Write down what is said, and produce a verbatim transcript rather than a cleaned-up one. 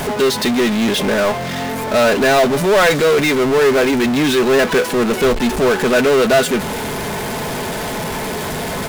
this to good use now. Uh, now, before I go and even worry about even using Lampit for the Filthy Fort, because I know that that's going to